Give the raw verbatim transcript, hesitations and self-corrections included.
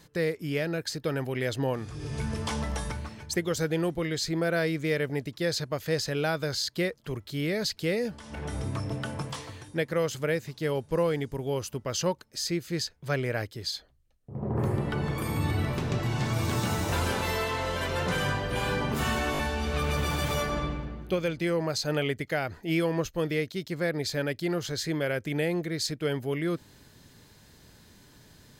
η έναρξη των εμβολιασμών. Στην Κωνσταντινούπολη σήμερα οι διερευνητικές επαφές Ελλάδας και Τουρκίας και νεκρός βρέθηκε ο πρώην υπουργός του Πασόκ Σύφης Βαλιράκης. Το δελτίο μας αναλυτικά. Η ομοσπονδιακή κυβέρνηση ανακοίνωσε σήμερα την έγκριση του εμβολίου